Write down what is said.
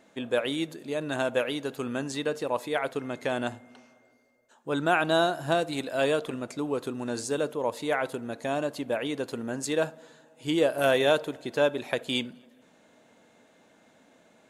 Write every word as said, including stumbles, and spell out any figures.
بالبعيد لأنها بعيدة المنزلة رفيعة المكانة. والمعنى هذه الآيات المتلوة المنزلة رفيعة المكانة بعيدة المنزلة هي آيات الكتاب الحكيم.